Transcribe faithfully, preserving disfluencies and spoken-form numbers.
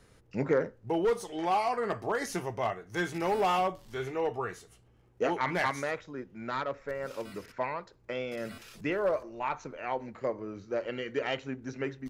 Okay. But what's loud and abrasive about it? There's no loud, there's no abrasive. Yeah, well, I'm, I'm actually not a fan of the font, and there are lots of album covers that, and they, they actually, this makes me